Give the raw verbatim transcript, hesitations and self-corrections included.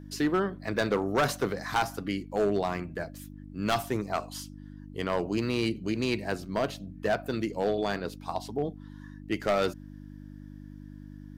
receiver, and then the rest of it has to be O-line depth, nothing else. You know, we need we need as much depth in the O-line as possible, because